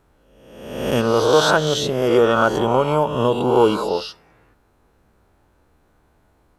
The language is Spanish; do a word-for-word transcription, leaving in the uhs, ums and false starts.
En los dos años y medio de matrimonio no tuvo hijos.